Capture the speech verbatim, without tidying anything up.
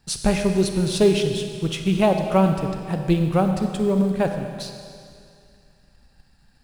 Special dispensations which he had granted had been granted to Roman Catholics.